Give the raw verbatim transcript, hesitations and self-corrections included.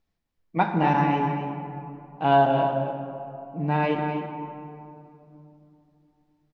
Mắt nai. Ờ, nai.